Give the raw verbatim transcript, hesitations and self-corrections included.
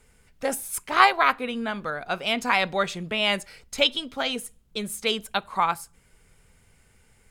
The skyrocketing number of anti-abortion bans taking place in states across